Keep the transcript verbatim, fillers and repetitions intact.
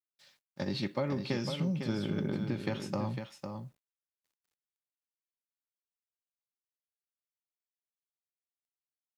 Heu, j'ai pas Heu, j'ai pas l'occasion l'occasion de de faire de de ça. faire ça.